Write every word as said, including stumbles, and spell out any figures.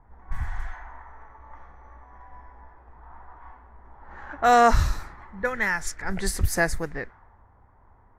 Uh, don't ask. I'm just obsessed with it.